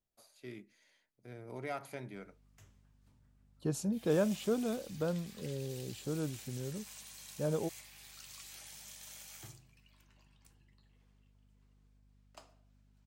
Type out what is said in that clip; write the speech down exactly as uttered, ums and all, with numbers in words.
şey e, oraya atfen diyorum. Kesinlikle. Yani şöyle ben e, şöyle düşünüyorum. Yani o